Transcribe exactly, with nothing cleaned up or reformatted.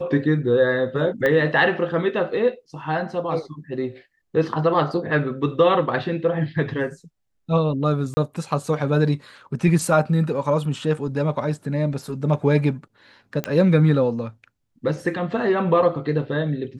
كده يعني فاهم، هي انت عارف رخامتها في ايه؟ صحيان سبعة الصبح دي، تصحى سبعة الصبح بالضرب عشان تروح المدرسه. اه والله بالظبط، تصحى الصبح بدري وتيجي الساعة اتنين تبقى خلاص مش شايف قدامك وعايز تنام، بس قدامك واجب. كانت أيام جميلة والله. بس كان في ايام بركه كده فاهم، اللي